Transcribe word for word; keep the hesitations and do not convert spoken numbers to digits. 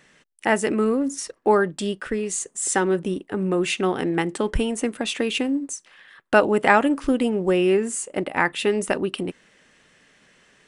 as it moves, or decrease some of the emotional and mental pains and frustrations, but without including ways and actions that we can